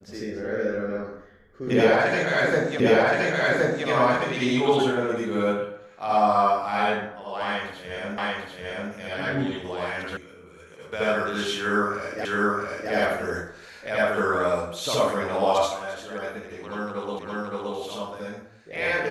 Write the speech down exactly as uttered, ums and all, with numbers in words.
season, right? I don't know. Who yeah, I think, I think, you know, yeah, I think, I think, you know, I think the Eagles are going to be good. Uh, I'm a Lions fan, Lions fan, and I believe the Lions are better this year, year after, after uh, suffering a loss last year. I think they learned a little, learned a little something. And